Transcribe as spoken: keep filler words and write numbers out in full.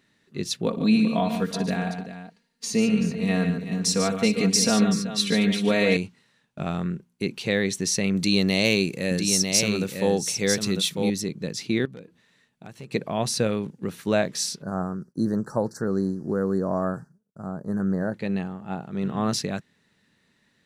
It's what we offer to that scene. And, and so I think in some strange way, um, it carries the same D N A as D N A some of the folk heritage the folk. music that's here, but I think it also reflects um, even culturally where we are uh, in America now. I, I mean, honestly, I